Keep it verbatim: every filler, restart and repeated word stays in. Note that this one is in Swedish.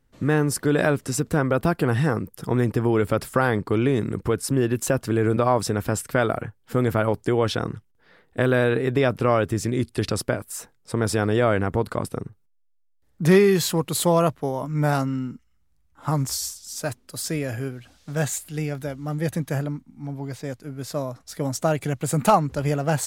Men skulle elfte september-attacken ha hänt om det inte vore för att Frank och Lynn på ett smidigt sätt ville runda av sina festkvällar för ungefär åttio år sedan? Eller är det att dra det till sin yttersta spets, som jag så gärna gör i den här podcasten? Det är ju svårt att svara på, men hans sätt att se hur väst levde, man vet inte heller om man vågar säga att U S A ska vara en stark representant av hela väst.